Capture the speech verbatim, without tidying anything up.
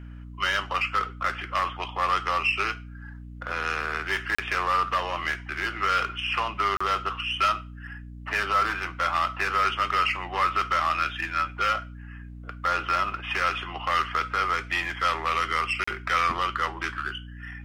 müəyyən başqa azlıqlara qarşı e, repressiyaları davam etdirir və son dövrlərdə xüsusən terrorizm bəhan, terrorizmə qarşı mübarizə bəhanəsi ilə də bəzən siyasi müxalifətə və dini fəallara qarşı qərarlar qəbul edilir.